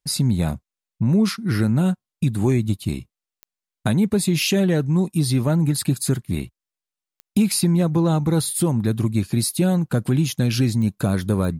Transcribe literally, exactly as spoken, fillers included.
семья – муж, жена и двое детей. Они посещали одну из евангельских церквей. Их семья была образцом для других христиан как в личной жизни каждого